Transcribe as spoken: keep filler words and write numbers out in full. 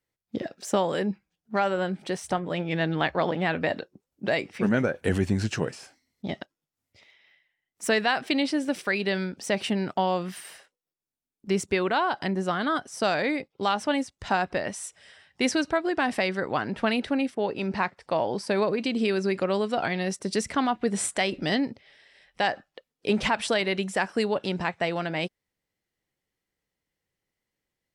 Yeah, solid. Rather than just stumbling in and like rolling out of bed. Like, remember, everything's a choice. Yeah. So that finishes the freedom section of this builder and designer. So last one is purpose. This was probably my favorite one, twenty twenty-four impact goals. So what we did here was we got all of the owners to just come up with a statement that encapsulated exactly what impact they want to make.